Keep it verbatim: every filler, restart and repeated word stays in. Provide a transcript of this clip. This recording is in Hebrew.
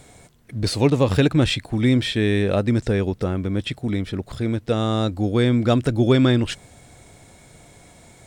בסופו של דבר, חלק מהשיקולים שעדי מתאר אותם, הם באמת שיקולים שלוקחים את הגורם, גם את הגורם האנושי.